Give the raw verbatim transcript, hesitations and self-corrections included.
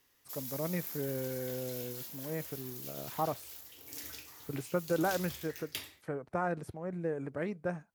اسكندراني في اسمه ايه، في الحرس، في الاستاد ده. لا مش في, في بتاع اللي اسمه ايه، اللي اللي بعيد ده.